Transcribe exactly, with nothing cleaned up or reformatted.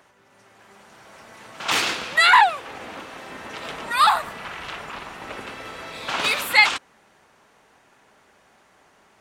No! Rob! You said...